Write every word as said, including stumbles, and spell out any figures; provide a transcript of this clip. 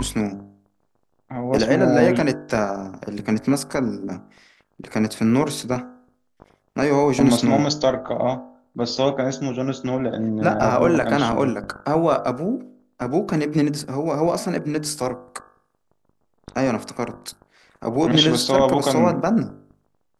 سنو. هو العيلة اللي هي اسمه كانت آه، اللي كانت ماسكة ال- اللي كانت في النورس ده. أيوه هو جون هم اسمهم سنو. ستارك، اه بس هو كان اسمه جون سنو لان لا ابوه هقول ما لك، أنا كانش. هقول لك هو أبوه أبوه كان ابن نيد، هو هو أصلا ابن نيد ستارك. أيوه أنا افتكرت، أبوه ابن ماشي، نيد بس هو ستارك ابوه بس هو كان اتبنى.